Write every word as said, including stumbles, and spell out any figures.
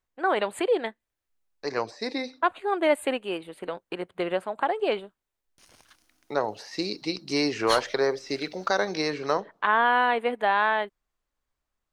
Não, ele é um siri, né? Ele é um siri. Mas por que o nome dele é siriguejo? Ele, é um- ele deveria ser um caranguejo. Não, siriguejo. Eu acho que ele é siri com caranguejo, não? Ah, é verdade.